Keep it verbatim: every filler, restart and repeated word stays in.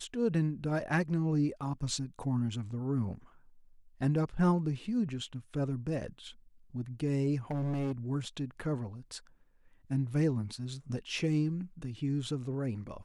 stood in diagonally opposite corners of the room, and upheld the hugest of feather beds, with gay homemade worsted coverlets and valances that shamed the hues of the rainbow.